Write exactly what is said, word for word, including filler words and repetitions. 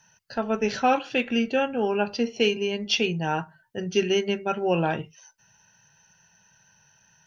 Cafodd ei chorff ei gludo yn ôl at ei theulu yn Tsieina yn dilyn ei marwolaeth.